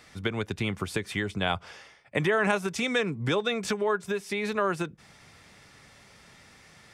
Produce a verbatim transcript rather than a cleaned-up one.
He's been with the team for six years now. And Darren, has the team been building towards this season, or is it